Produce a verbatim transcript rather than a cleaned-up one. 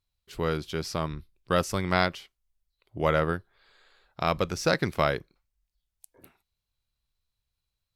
which was just some wrestling match, whatever. Uh, but the second fight,